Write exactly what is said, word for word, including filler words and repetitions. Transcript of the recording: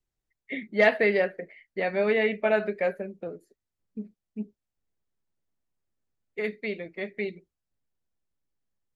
Ya sé, ya sé. Ya me voy a ir para tu casa entonces. Qué fino, qué fino.